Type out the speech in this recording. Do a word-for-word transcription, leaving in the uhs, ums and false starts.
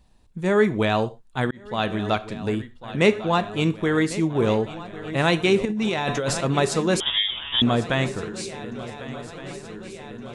Very well, I replied reluctantly. Make what inquiries you will, and I gave him the address of my solicitor and my bankers.